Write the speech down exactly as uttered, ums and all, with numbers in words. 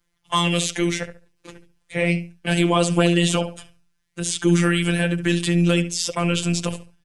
on a scooter. Okay, now he was well lit up. The scooter even had a built-in lights on it and stuff.